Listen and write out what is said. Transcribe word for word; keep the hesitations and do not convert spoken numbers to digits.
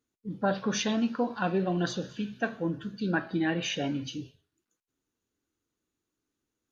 Il palcoscenico aveva una soffitta con tutti i macchinari scenici.